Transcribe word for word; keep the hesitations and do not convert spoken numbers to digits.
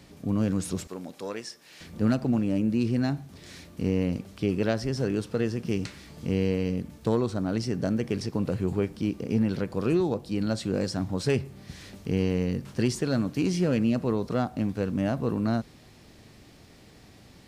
uno de nuestros promotores, de una comunidad indígena eh, que gracias a Dios parece que eh, todos los análisis dan de que él se contagió fue aquí en el recorrido o aquí en la ciudad de San José. Eh, triste la noticia, venía por otra enfermedad, por una